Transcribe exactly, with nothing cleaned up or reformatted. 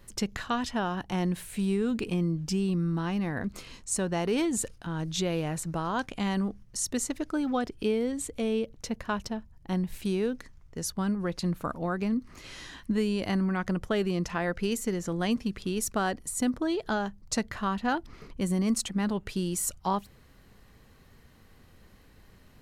Toccata and Fugue in D minor. So that is uh, J S. Bach. And specifically, what is a toccata and fugue? This one written for organ. The and we're not going to play the entire piece. It is a lengthy piece, but simply a toccata is an instrumental piece off